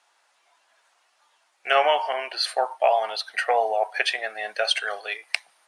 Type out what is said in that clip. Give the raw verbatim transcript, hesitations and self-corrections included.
Nomo honed his forkball and his control while pitching in the Industrial League.